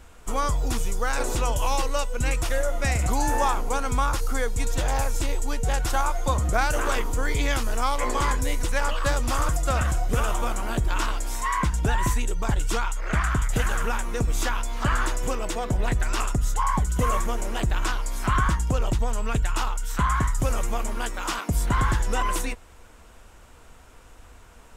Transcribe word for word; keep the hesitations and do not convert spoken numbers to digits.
One Uzi, ride slow, all up in that caravan. Goo-wop, running my crib, get your ass hit with that chopper. By the way, free him and all of my niggas out there monster. Put up on him like the ops, let us see the body drop. Hit the block, then we shop. Pull up on him like the ops. Pull up on him like the ops. Pull up on him like the ops. Pull up on him like the ops. Let us see.